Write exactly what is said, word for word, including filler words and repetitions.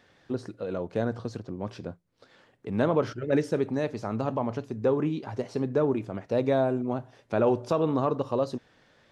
خلص لو كانت خسرت الماتش ده. انما برشلونه لسه بتنافس، عندها اربع ماتشات في الدوري، هتحسم الدوري، فمحتاجه المه... فلو اتصاب النهارده خلاص